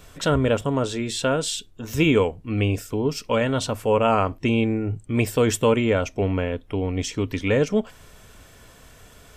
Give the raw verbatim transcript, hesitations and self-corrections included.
Ξαναμοιραστώ μαζί σας δύο μύθους. Ο ένας αφορά την μυθοϊστορία, ας πούμε, του νησιού της Λέσβου